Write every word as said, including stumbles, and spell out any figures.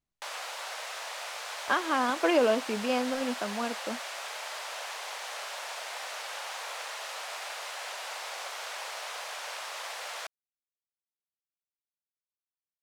Ajá, pero yo lo estoy viendo y no está muerto.